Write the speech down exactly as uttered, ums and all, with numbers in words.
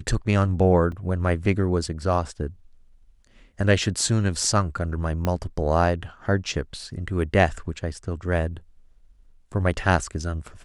took me on board when my vigor was exhausted, and I should soon have sunk under my multiple-eyed hardships into a death which I still dread, for my task is unfulfilled.